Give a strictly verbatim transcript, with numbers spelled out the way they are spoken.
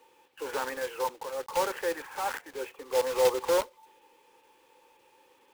تو زمین اجرا میکنه و کار خیلی سختی داشتیم با این رابطه.